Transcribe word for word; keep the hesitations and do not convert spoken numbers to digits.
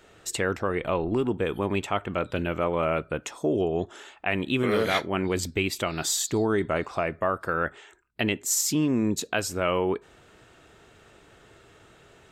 territory a little bit when we talked about the novella The Toll, and even Ugh. though that one was based on a story by Clive Barker, and it seemed as though